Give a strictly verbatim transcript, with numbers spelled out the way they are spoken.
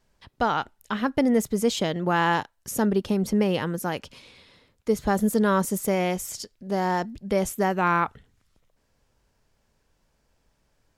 But I have been in this position where somebody came to me and was like, this person's a narcissist, they're this, they're that.